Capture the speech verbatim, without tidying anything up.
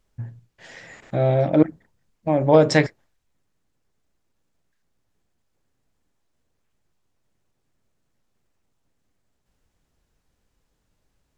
अ, अलग। और बहुत अच्छा।